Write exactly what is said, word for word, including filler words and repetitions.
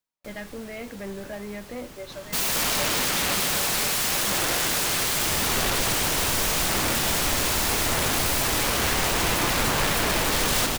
Erakundeek beldurra diote desobedientzia.